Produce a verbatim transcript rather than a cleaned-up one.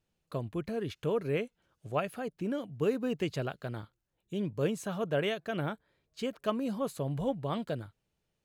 Computer store ᱨᱮ wifi ᱛᱤᱱᱟᱹᱜ ᱵᱟᱹᱭ ᱵᱟᱹᱭᱛᱮ ᱪᱟᱞᱟᱜ ᱠᱟᱱᱟ ᱤᱧ ᱵᱟᱹᱧ ᱥᱟᱦᱟᱣ ᱫᱟᱲᱮᱭᱟᱜ ᱠᱟᱱᱟ ᱾ ᱪᱮᱫ ᱠᱟᱹᱢᱤ ᱦᱚᱸ ᱥᱚᱢᱵᱷᱚᱵ ᱵᱟᱝ ᱠᱟᱱᱟ ᱾